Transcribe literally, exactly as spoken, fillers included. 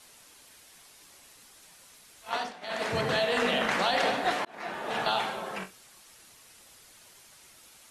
Put that in there, right?